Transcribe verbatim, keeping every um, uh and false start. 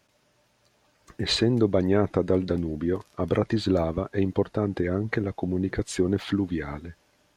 Essendo bagnata dal Danubio, a Bratislava è importante anche la comunicazione fluviale.